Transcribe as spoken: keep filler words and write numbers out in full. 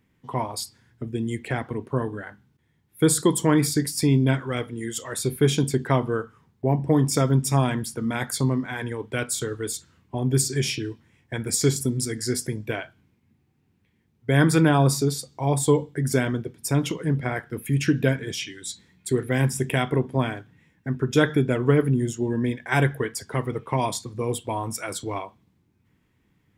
cost of the new capital program. Fiscal twenty sixteen net revenues are sufficient to cover one point seven times the maximum annual debt service on this issue and the system's existing debt. B A M's analysis also examined the potential impact of future debt issues to advance the capital plan and projected that revenues will remain adequate to cover the cost of those bonds as well.